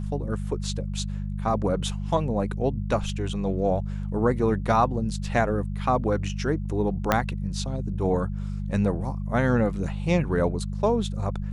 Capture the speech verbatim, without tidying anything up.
or footsteps. Cobwebs hung like old dusters on the wall. A regular goblin's tatter of cobwebs draped the little bracket inside the door, and the wrought iron of the handrail was closed up